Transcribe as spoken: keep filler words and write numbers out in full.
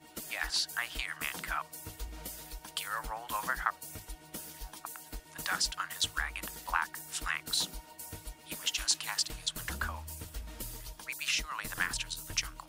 Yes, I hear, Man Cub. Kira rolled over her, the dust on his ragged black flanks. He was just casting his winter coat. We be surely the masters of the jungle.